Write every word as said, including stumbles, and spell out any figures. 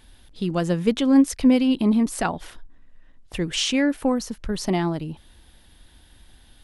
He was a vigilance committee in himself, through sheer force of personality.